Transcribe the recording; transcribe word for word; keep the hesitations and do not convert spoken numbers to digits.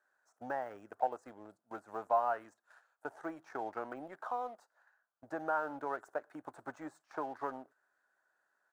May, the policy was, was revised for three children. I mean, you can't demand or expect people to produce children